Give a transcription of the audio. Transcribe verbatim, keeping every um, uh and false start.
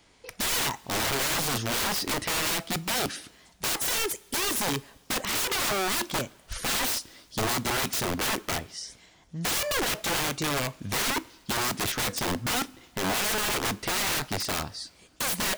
that. All he has is rice and teriyaki beef. That sounds easy, but how do I make it? First, you need to make some white rice. Then what do I do? Then you need to shred some beef and marinate it with teriyaki sauce. Is there